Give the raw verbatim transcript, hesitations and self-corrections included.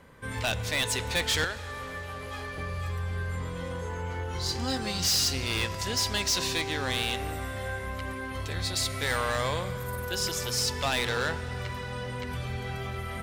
that fancy picture. So let me see. This makes a figurine. There's a sparrow. This is the spider.